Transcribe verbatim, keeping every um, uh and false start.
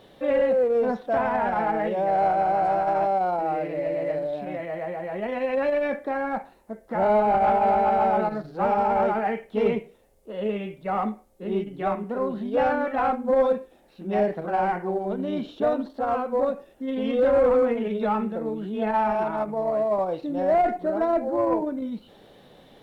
казаки, идем, идем, друзья, на бой, смерть врагу несем с собой, идем, идем, друзья, на бой, смерть врагу несем.